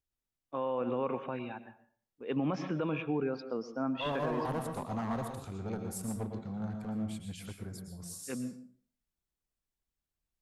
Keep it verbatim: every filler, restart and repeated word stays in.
اه اللي هو الرفيع ده. الممثل ده مشهور يا اسطى، بس انا مش اه فاكر اه اسمه. عرفته، انا عرفته خلي بالك، بس انا برضو كمان انا كمان مش مش فاكر اسمه بس. اب-